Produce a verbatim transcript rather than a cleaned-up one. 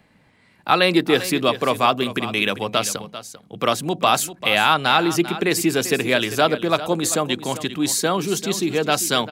Além de ter sido aprovado em primeira votação. O próximo passo é a análise que precisa ser realizada pela Comissão de Constituição, Justiça e Redação,